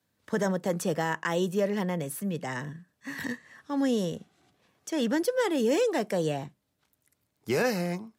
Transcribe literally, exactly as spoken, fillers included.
보다 못한 제가 아이디어를 하나 냈습니다. 어머니, 저 이번 주말에 여행 갈까 예? 여행?